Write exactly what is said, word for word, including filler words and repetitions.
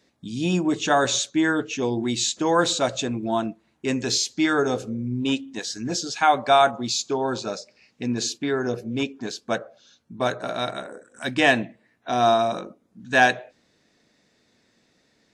Ye which are spiritual, restore such an one in the spirit of meekness. And this is how God restores us, in the spirit of meekness. But, but uh, again, uh, that